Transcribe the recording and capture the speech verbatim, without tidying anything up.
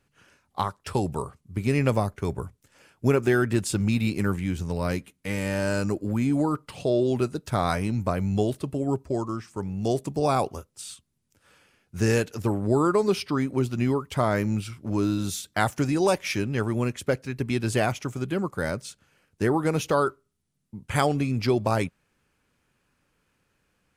October, beginning of October. Went up there, did some media interviews and the like, and we were told at the time by multiple reporters from multiple outlets that the word on the street was the New York Times was, after the election, everyone expected it to be a disaster for the Democrats. They were going to start pounding Joe Biden.